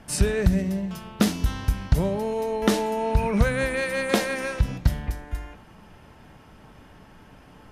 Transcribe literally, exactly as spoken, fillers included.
Say, oh, well.